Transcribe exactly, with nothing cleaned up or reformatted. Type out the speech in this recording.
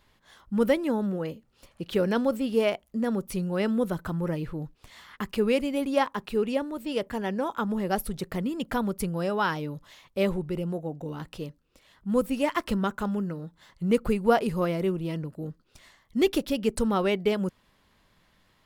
Muthenya umwe ikiona muthige na muting'oe muthaka muraihu akiwiririria akiuria muthige kana no amuhe gacunji kanini ka muting'oe wayo ehumbire mugongo wake. Muthige akimaka muno ni kuigwa ihoya riu ria nugu. Niki kingituma wende